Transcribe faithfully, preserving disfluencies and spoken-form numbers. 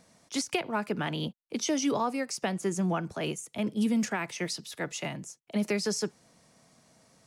Just get Rocket Money. It shows you all of your expenses in one place and even tracks your subscriptions. And if there's a sub-